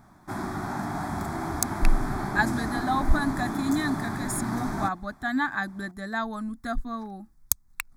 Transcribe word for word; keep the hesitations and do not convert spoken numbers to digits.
Agbledelawo ƒe ŋkeke nye ŋkeke si woƒoa abɔta na agbledela wɔnuteƒewo.